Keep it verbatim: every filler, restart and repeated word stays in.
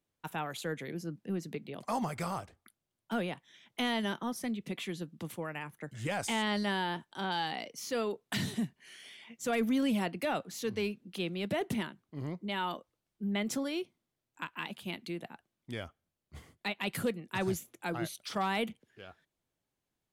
half hour surgery. It was a, it was a big deal. Oh my God. Oh yeah. And uh, I'll send you pictures of before and after. Yes. And uh, uh, so, so I really had to go. So mm-hmm. they gave me a bedpan. Mm-hmm. Now, mentally, I, I can't do that. Yeah. I, I couldn't. I was, I was I, tried. Yeah.